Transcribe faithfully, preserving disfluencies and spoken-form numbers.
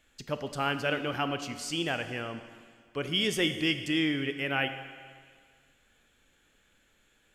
a couple times. I don't know how much you've seen out of him, but he is a big dude, and I